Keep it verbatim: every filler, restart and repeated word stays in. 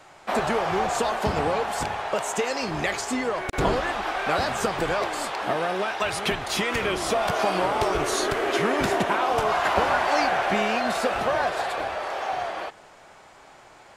To do a moonsault from the ropes, but standing next to your opponent, now that's something else. A relentless continued assault from Rollins. Drew's power currently being suppressed.